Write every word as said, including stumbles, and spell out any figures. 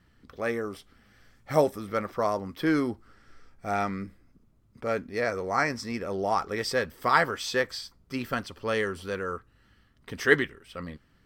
players' health has been a problem too. Um, but yeah, the Lions need a lot. Like I said, five or six defensive players that are contributors. I mean,